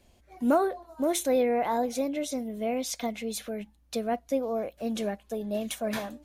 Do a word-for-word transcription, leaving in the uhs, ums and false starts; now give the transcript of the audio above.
Mo- most later Alexanders in various countries were directly or indirectly named for him.